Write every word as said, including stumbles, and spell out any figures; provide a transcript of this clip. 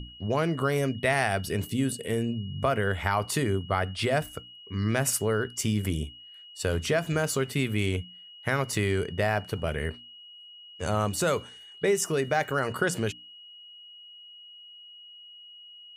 One gram dabs infused in butter how to by Jeff Messler T V. So Jeff Messler T V, how to dab to butter. Um, so basically back around Christmas,